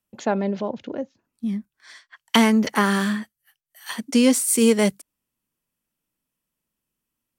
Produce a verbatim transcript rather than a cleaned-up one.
I'm involved with. Yeah. And uh, do you see that